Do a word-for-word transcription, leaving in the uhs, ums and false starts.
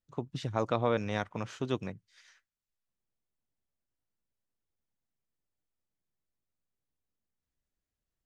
খুব বেশি হালকাভাবে নেওয়ার কোনো সুযোগ নেই।